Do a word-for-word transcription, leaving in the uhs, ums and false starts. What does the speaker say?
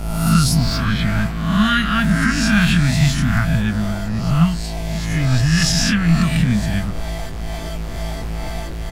Sorry, I, I'm pretty certain that history happened everywhere, and it's not history was necessarily documented everywhere.